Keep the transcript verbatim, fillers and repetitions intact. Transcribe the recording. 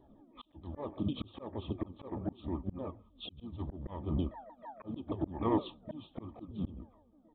Два-три часа после конца рабочего дня сидеть за бумагами. Они там раз и столько денег.